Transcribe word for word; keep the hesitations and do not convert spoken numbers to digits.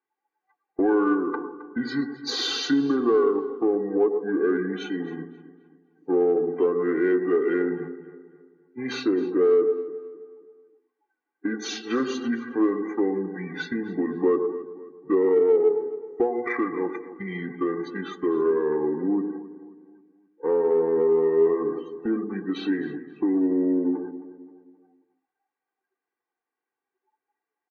Or is it similar from what you are using from Daniela? And he said that it's just different from the symbol, but the function of the transistor uh, would uh, still be the same. So